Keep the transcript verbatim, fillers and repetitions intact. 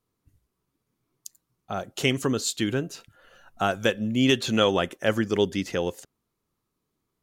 uh, came from a student uh, that needed to know like every little detail of